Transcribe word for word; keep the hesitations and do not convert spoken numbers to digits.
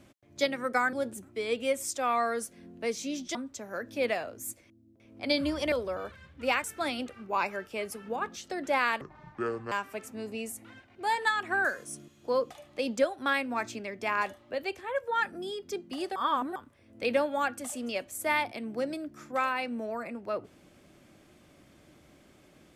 Jennifer Garner's biggest stars, but she's jumped to her kiddos. In a new interview, the actress explained why her kids watch their dad Netflix movies, but not hers. Quote, they don't mind watching their dad, but they kind of want me to be their mom. They don't want to see me upset, and women cry more in what